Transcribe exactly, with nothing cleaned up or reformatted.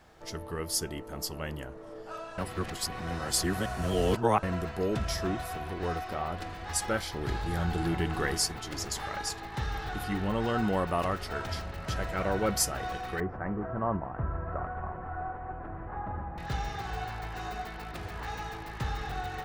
of Grove City, Pennsylvania. Now for numerous and the bold truth of the Word of God, especially the undiluted grace of Jesus Christ. If you want to learn more about our church, check out our website at grace anglican online dot com.